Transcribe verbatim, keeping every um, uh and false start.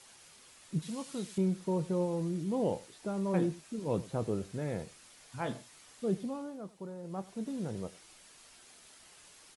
一目均衡表の下のはい。みっつのチャートですね。はい。一番上がこれ マックディー になります。